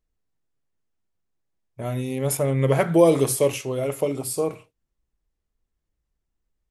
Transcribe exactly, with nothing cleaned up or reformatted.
يعني مثلا انا بحب وائل جسار شويه، عارف وائل جسار؟